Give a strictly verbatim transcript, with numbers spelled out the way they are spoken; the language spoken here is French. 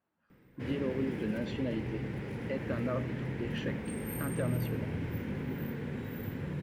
Biélorusse de nationalité, est un arbitre d'échecs international.